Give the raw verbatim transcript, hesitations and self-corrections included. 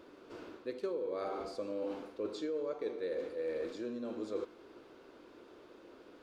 で今日はその土地を分けて、えー、じゅうにの部族